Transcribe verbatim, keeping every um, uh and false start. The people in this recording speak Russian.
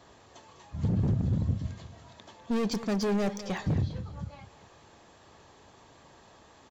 Едет на девятке.